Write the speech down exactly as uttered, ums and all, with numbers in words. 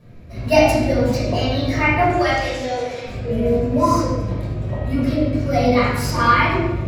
get to build any kind of weapon you want. You can play it outside,